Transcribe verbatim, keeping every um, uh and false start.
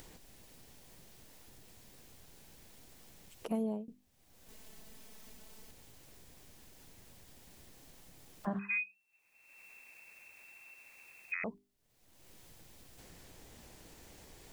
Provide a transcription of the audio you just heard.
¿Qué hay ahí? Ah,